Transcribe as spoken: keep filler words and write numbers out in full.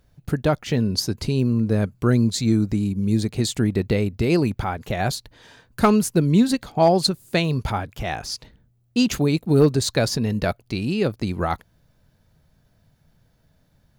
Productions, the team that brings you the Music History Today Daily podcast, comes the Music Halls of Fame podcast. Each week, we'll discuss an inductee of the Rock